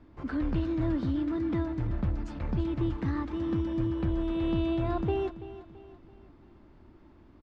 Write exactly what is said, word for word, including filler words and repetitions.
గుండెల్లో ఏముందో చెప్పేది కాదే అబే